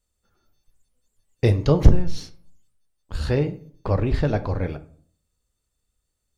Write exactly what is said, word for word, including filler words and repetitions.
Entonces, G corrige la correla.